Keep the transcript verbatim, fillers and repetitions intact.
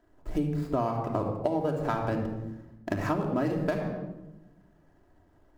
take stock of all that's happened and how it might affect